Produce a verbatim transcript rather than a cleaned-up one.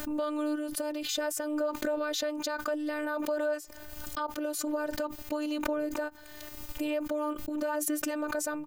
बंगळुरूचो रिक्षा संघ प्रवाशांच्या कल्याणा परस आपलो सुवार्थ पयलीं पळयता तें पळोवन उदास दिसलें म्हाका सामकें.